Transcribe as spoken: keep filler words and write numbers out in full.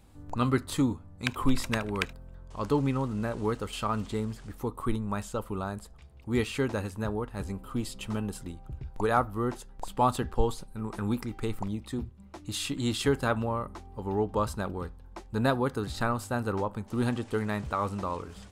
Number two, increase net worth. Although we know the net worth of Sean James before creating My Self-Reliance, we are sure that his net worth has increased tremendously. With adverts, sponsored posts, and, and weekly pay from YouTube, he's, he is sure to have more of a robust net worth. The net worth of the channel stands at a whopping three hundred thirty-nine thousand dollars.